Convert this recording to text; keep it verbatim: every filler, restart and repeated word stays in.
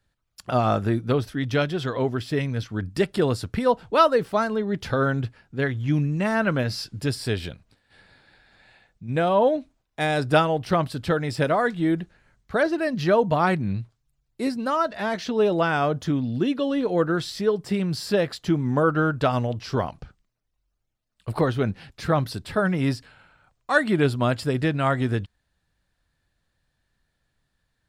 Uh, the, those three judges are overseeing this ridiculous appeal. Well, they finally returned their unanimous decision. No, as Donald Trump's attorneys had argued, President Joe Biden is not actually allowed to legally order SEAL Team six to murder Donald Trump. Of course, when Trump's attorneys argued as much, they didn't argue that